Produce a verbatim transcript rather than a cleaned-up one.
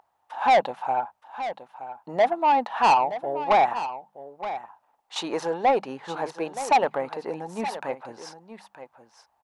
heard of her, heard of her. Never mind how Never or mind where. How or where. She is a lady who she has been celebrated in the newspapers. In the newspapers.